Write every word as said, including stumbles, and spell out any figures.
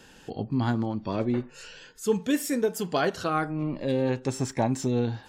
Oppenheimer und Barbie so ein bisschen dazu beitragen, äh, dass das Ganze